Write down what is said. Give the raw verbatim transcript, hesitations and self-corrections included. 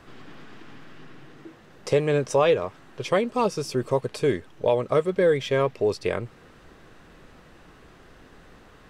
Ten minutes later, the train passes through Cockatoo while an Overberry shower pours down.